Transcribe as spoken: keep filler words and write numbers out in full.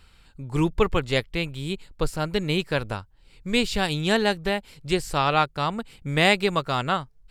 Group प्रोजैक्टें गी पसंद नेईं करदा। म्हेशा इ'यां लगदा ऐ जे सारा कम्म में गै मकाना आं।